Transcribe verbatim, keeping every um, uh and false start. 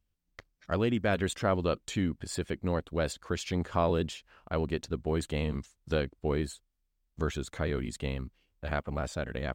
Our Lady Badgers traveled up to Pacific Northwest Christian College. I will get to the boys game, the boys versus Coyotes game that happened last Saturday